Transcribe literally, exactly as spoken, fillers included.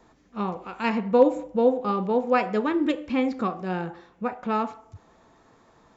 Oh, I I have both both uh both white the one red pants got the white cloth